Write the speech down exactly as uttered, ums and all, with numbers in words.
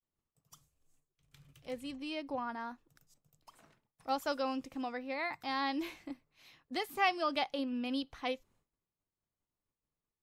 Izzy the iguana. We're also going to come over here, and this time we'll get a mini python.